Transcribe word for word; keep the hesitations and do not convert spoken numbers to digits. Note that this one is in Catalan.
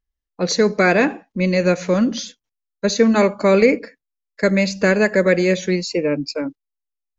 El seu pare, miner de fons, va ser un alcohòlic que més tard acabaria suïcidant-se.